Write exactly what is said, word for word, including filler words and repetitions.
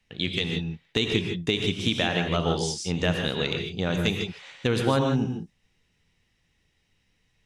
You can, they could, they could keep adding levels indefinitely. You know, I think there was one